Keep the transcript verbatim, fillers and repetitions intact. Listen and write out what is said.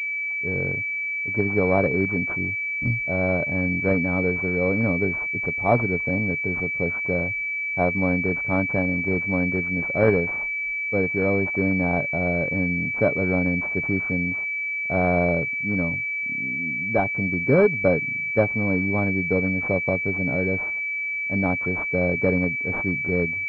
Uh, it gives you a lot of agency. Mm. Uh, and right now there's a real, you know, there's it's a positive thing that there's a push to have more indigenous content, engage more indigenous artists. But if you're always doing that uh, in settler-run institutions, uh, you know, that can be good, but definitely you want to be building yourself up as an artist and not just uh, getting a, a sweet gig.